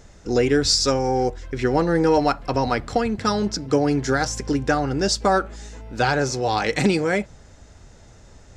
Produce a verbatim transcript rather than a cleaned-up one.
later. So if you're wondering about my, about my coin count going drastically down in this part, that is why. Anyway,